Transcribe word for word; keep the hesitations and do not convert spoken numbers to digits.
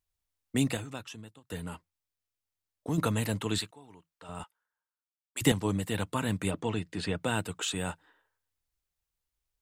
Minkä hyväksymme totena? Kuinka meidän tulisi kouluttaa? Miten voimme tehdä parempia poliittisia päätöksiä?